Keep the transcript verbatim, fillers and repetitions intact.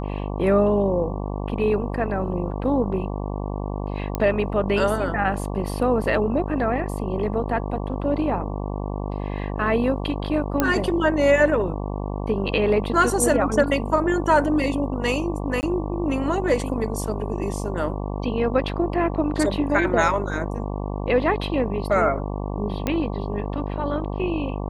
Eu criei um canal no YouTube para mim poder Ah, ensinar as pessoas. É, o meu canal é assim, ele é voltado para tutorial. Aí o que que ai, que acontece? maneiro. Sim, ele é de Nossa, você não tutorial. tinha nem comentado mesmo, nem, nem nenhuma vez Sim, comigo sobre isso, não. sim, eu vou te contar como que eu Sobre o tive a ideia. canal, nada. Eu já tinha visto Ah, uns vídeos no YouTube falando que